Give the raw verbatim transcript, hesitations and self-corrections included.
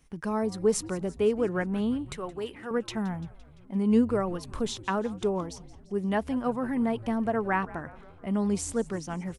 The guards whispered that they would remain to await her return, and the new girl was pushed out of doors with nothing over her nightgown but a wrapper and only slippers on her